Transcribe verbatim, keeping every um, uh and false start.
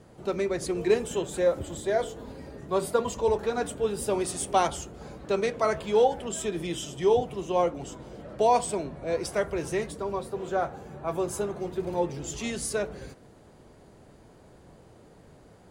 Também vai ser um grande sucesso. Nós estamos colocando à disposição esse espaço também para que outros serviços de outros órgãos possam é, estar presentes. Então nós estamos já avançando com o Tribunal de Justiça.